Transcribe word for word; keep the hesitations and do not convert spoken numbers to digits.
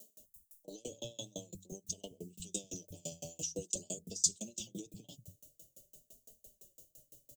والله آه أنا جربت ألعب قبل كده آه، شوية ألعاب بس كانت حاجات